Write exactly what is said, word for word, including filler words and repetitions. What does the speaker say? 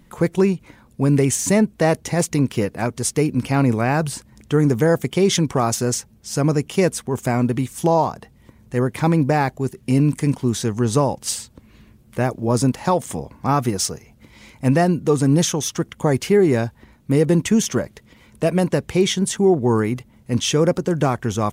Quickly, when they sent that testing kit out to state and county labs, during the verification process, some of the kits were found to be flawed. They were coming back with inconclusive results. That wasn't helpful, obviously. And then those initial strict criteria may have been too strict. That meant that patients who were worried and showed up at their doctor's office